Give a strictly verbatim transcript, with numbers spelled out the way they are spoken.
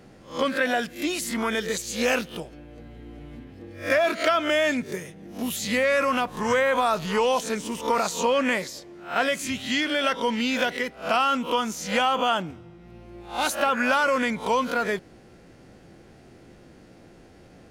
contra el Altísimo en el desierto. Tercamente pusieron a prueba a Dios en sus corazones al exigirle la comida que tanto ansiaban. Hasta hablaron en contra de